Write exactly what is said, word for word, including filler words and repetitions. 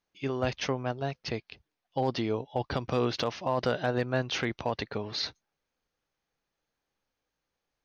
electromagnetic, audio, or composed of other elementary particles.